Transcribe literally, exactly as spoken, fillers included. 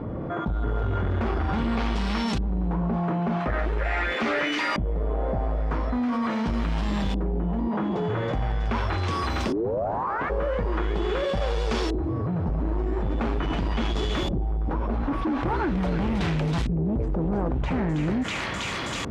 If you want to know what makes the world turn,